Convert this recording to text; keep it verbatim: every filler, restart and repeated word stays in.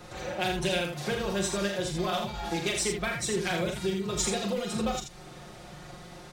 And uh, Biddle has got it as well. He gets it back to Howarth, who looks to get the ball into the box.